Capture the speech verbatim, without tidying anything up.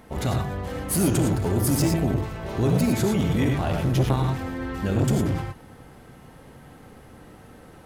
保障，自重投资兼顾，稳定收益约百分之八，能住。